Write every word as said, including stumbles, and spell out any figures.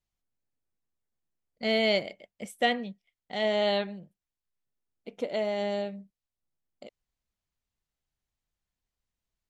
آه استني. آه ك... آه